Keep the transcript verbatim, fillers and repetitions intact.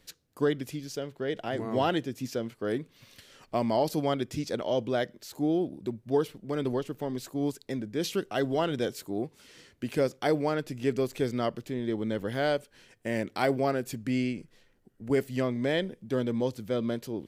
grade to teach in seventh grade. I wow. wanted to teach seventh grade. Um, I also wanted to teach at an all-black school, the worst, one of the worst performing schools in the district. I wanted that school because I wanted to give those kids an opportunity they would never have, and I wanted to be with young men during the most developmental